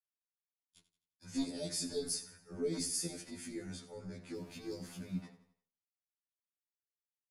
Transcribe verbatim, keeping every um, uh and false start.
The accidents raised safety fears on the Kilkeel fleet.